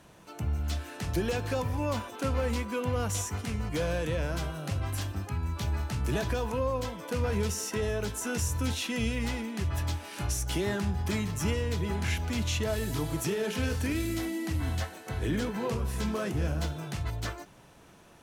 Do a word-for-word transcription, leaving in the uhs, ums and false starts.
Для кого твои глазки горят, для кого твое сердце стучит, с кем ты делишь печаль, ну где же ты, любовь моя?